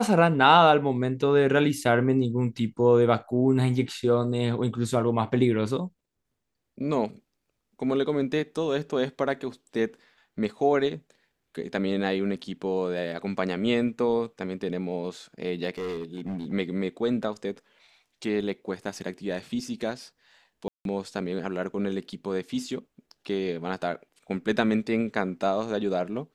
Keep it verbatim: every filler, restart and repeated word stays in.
pasará nada al momento de realizarme ningún tipo de vacunas, inyecciones o incluso algo más peligroso. No, como le comenté, todo esto es para que usted mejore. Que también hay un equipo de acompañamiento. También tenemos, eh, ya que l- me, me cuenta usted que le cuesta hacer actividades físicas, podemos también hablar con el equipo de fisio, que van a estar completamente encantados de ayudarlo.